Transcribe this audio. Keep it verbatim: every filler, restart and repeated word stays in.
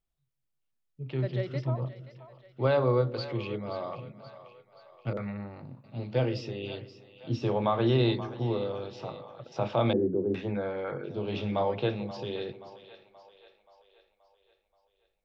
Ok, T'as ok, déjà très été, toi? sympa. Ouais, ouais, ouais, parce que j'ai ma, euh, mon, mon père, il s'est, il s'est remarié et du coup, euh, sa, sa femme, elle est d'origine, euh, d'origine marocaine, donc c'est,